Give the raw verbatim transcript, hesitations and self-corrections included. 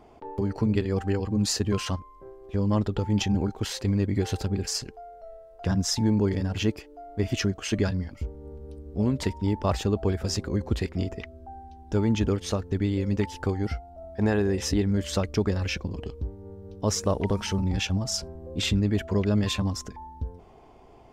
Uykun geliyor ve yorgun hissediyorsan Leonardo da Vinci'nin uyku sistemine bir göz atabilirsin. Kendisi gün boyu enerjik ve hiç uykusu gelmiyor. Onun tekniği parçalı polifazik uyku tekniğiydi. Da Vinci dört saatte bir yirmi dakika uyur ve neredeyse yirmi üç saat çok enerjik olurdu. Asla odak sorunu yaşamaz, işinde bir problem yaşamazdı.